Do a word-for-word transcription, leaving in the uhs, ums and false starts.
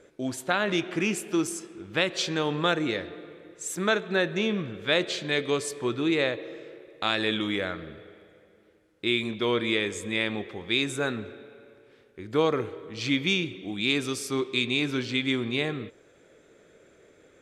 Ustali Kristus več ne umrje, smrt nad njim več ne gospoduje. Aleluja. In kdor je z njemu povezan, kdor živi v Jezusu in Jezus živi v njem,